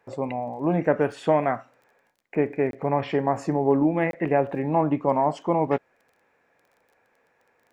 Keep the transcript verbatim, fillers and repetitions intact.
sono l'unica persona che, che conosce il massimo volume e gli altri non li conoscono